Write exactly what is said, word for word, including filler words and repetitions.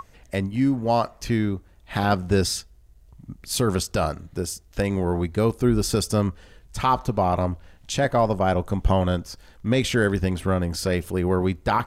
and you want to have this service done, this thing where we go through the system top to bottom, check all the vital components, make sure everything's running safely, where we document